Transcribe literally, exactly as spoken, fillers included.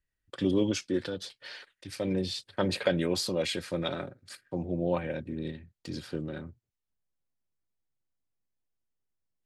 Klausur gespielt hat. Die fand ich fand ich grandios zum Beispiel von der vom Humor her, die diese Filme.